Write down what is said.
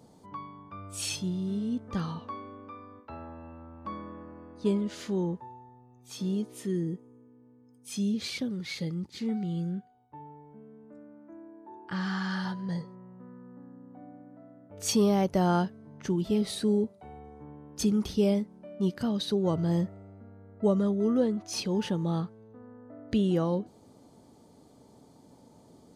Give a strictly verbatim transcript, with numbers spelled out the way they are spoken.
祈祷。因父及子及圣神之名，阿们。亲爱的主耶稣，今天你告诉我们，我们无论求什么，必有